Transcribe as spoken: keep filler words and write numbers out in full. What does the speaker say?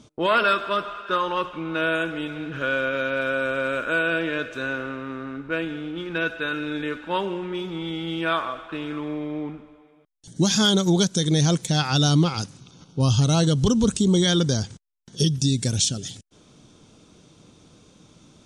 وَلَقَدْ تَرَكْنَا مِنْهَا آيَةً بَيِّنَةً لِقَوْمٍ يَعْقِلُونَ waxaana uga tagnay halka calaamad waa haraaga burburkii magaalada cidii garasho leh